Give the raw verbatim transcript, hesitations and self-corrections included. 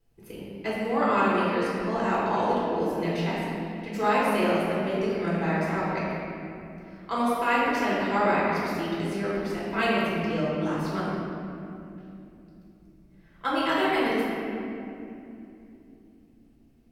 See, as more automakers pull out all the tools in their chest to drive sales amid the coronavirus outbreak. Almost five percent of car buyers received a zero percent financing deal last month. On the other end of the